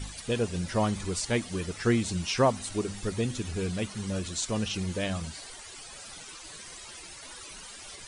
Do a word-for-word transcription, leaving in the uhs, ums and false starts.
It's better than trying to escape where the trees and shrubs would have prevented her making those astonishing bounds.